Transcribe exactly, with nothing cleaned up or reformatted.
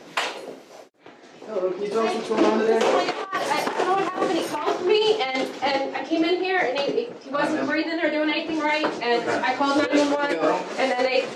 Hello, can you tell us what's going on today? I don't know what happened. He called me, and, and I came in here, and he, he wasn't breathing or doing anything right, and I called nine one one, and then they